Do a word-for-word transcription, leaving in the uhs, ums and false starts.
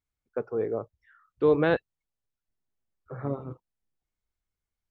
दिक्कत होएगा। तो मैं हाँ, हाँ।